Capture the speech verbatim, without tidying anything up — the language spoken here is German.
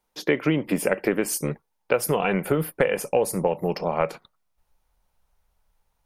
der Greenpeace-Aktivisten, das nur einen fünf P S Außenbordmotor hat.